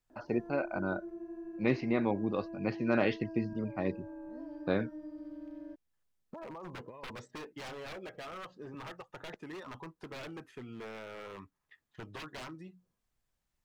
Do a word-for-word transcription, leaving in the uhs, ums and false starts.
سيرتها انا ناسي ان هي موجوده اصلا، ناسي ان انا عشت الفيز دي من حياتي. فاهم؟ فاهم قصدك اه، بس يعني اقول لك، يعني انا ف- النهارده افتكرت ليه انا كنت بقلب في ال- في الدرج عندي،